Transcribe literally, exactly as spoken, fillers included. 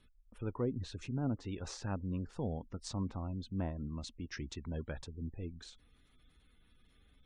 for the greatness of humanity a saddening thought that sometimes men must be treated no better than pigs.